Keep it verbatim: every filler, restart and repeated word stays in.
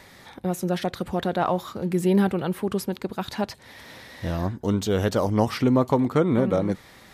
was unser Stadtreporter da auch gesehen hat und an Fotos mitgebracht hat. Ja, und äh, hätte auch noch schlimmer kommen können, ne? Mhm. Da eine